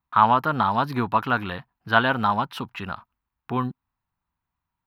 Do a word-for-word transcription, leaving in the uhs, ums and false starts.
हांव आतां नांवांच घेवपाक लागलें जाल्यार नांवांच सोंपचिंना. पूण